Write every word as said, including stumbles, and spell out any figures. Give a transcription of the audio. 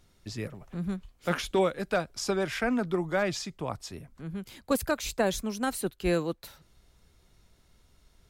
резерва. Угу. Так что это совершенно другая ситуация. Угу. Кость, как считаешь, нужна все-таки вот